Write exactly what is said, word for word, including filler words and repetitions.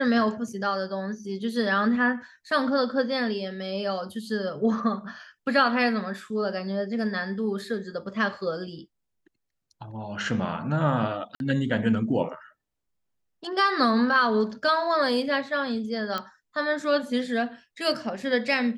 是没有复习到的东西，就是然后他上课的课件里也没有，就是我不知道他是怎么出的，感觉这个难度设置的不太合理。哦，是吗？那那你感觉能过吗？应该能吧？我刚问了一下上一届的，他们说其实这个考试的占比